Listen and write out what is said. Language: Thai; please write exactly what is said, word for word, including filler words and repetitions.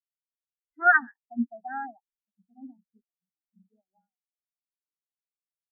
ถ้าเป็นไปได้ผมจะได้ลองคุยกับคุณด้วยว่า